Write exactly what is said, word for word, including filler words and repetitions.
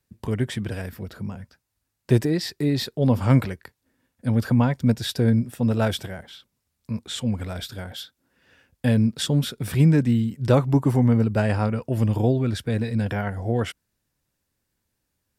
productiebedrijf wordt gemaakt. Dit is, is onafhankelijk en wordt gemaakt met de steun van de luisteraars. Sommige luisteraars. En soms vrienden die dagboeken voor me willen bijhouden of een rol willen spelen in een rare hoorspel.